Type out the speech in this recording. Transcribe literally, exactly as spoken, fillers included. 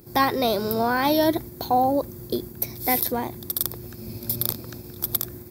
that name, Wild Paul eight. That's why.